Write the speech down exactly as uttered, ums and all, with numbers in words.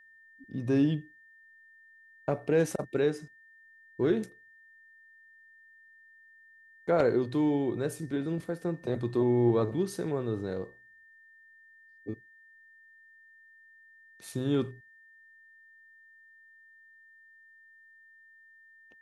E daí, a pressa, a pressa. Oi? Cara, eu tô nessa empresa não faz tanto tempo, eu tô há duas semanas nela. Eu- Sim, eu,